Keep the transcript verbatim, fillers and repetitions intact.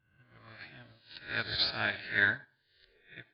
And the other side here.